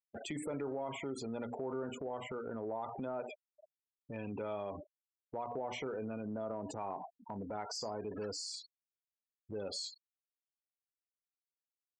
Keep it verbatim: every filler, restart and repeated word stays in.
two fender washers, and then a quarter inch washer, and a lock nut, and uh, lock washer, and then a nut on top on the back side of this. This.